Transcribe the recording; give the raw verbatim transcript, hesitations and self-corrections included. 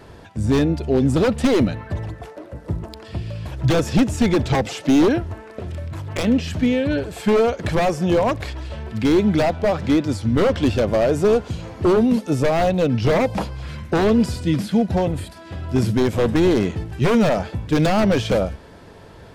sind unsere Themen. Das hitzige Topspiel, Endspiel für Kwasniok. Gegen Gladbach geht es möglicherweise um seinen Job und die Zukunft des B V B. Jünger, dynamischer,